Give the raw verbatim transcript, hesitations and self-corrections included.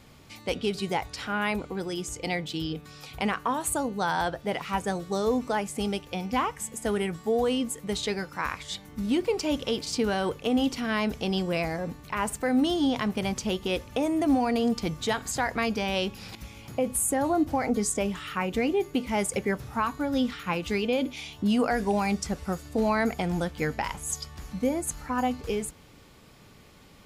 that gives you that time release energy. And I also love that it has a low glycemic index, so it avoids the sugar crash. You can take H two O anytime, anywhere. As for me, I'm gonna take it in the morning to jumpstart my day. It's so important to stay hydrated because if you're properly hydrated, you are going to perform and look your best. This product is